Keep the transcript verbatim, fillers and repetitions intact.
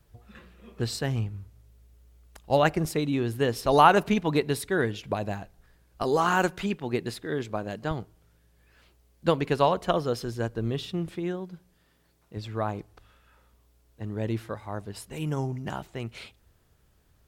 the same. All I can say to you is this. A lot of people get discouraged by that. A lot of people get discouraged by that. Don't. Don't, because all it tells us is that the mission field is ripe and ready for harvest. They know nothing.